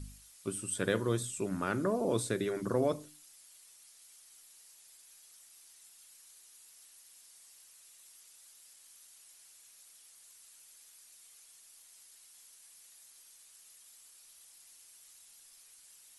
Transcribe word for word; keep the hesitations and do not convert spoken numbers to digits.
Pues su cerebro es humano o sería un robot.